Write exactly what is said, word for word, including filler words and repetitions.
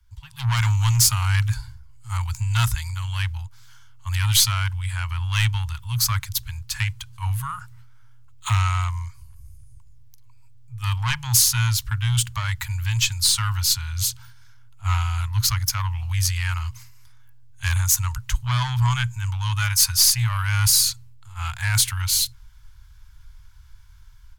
completely white on one side uh, with nothing, no label. On the other side, we have a label that looks like it's been taped over. Um, the label says produced by Convention Services. Uh, it looks like it's out of Louisiana. It has the number twelve on it, and then below that it says C R S uh, asterisk.